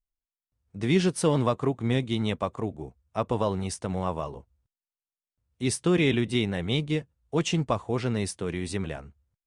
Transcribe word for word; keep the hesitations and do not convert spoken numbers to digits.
Движется он вокруг Меги не по кругу, а по волнистому овалу. История людей на Меге очень похожа на историю землян.